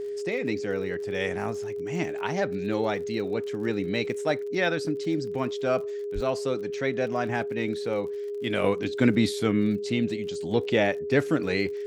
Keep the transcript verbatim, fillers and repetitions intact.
standings earlier today, and I was like, man, I have no idea what to really make. It's like, yeah, there's some teams bunched up. There's also the trade deadline happening. So, you know, there's going to be some teams that you just look at differently.